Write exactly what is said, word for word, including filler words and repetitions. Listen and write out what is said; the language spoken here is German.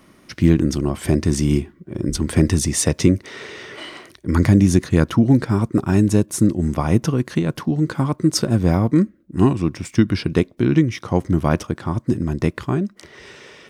spielt in so einer Fantasy, in so einem Fantasy-Setting. Man kann diese Kreaturenkarten einsetzen, um weitere Kreaturenkarten zu erwerben. Also das typische Deckbuilding, ich kaufe mir weitere Karten in mein Deck rein.